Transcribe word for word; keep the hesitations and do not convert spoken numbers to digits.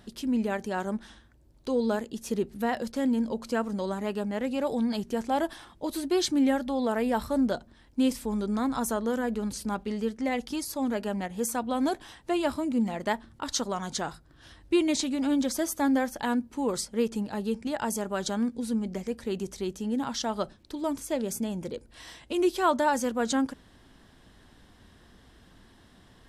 iki milyard yarım dollar itirib və ötən ilin oktyabrında olan rəqəmlərə görə onun ehtiyatları otuz beş milyard dollara yaxındır. Neft fondundan Azadlıq Radionusuna bildirdilər ki, son rəqəmlər hesablanır və yaxın günlərdə açıqlanacaq. Bir neçə gün öncəsə Standard and Poor's reyting agentliyi Azərbaycanın uzun müddətli kredit reytingini aşağı tullantı səviyyəsinə indirib. İndiki halda Azərbaycan